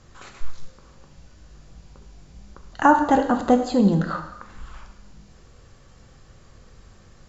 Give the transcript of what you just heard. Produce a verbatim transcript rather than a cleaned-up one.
автор автотюнинг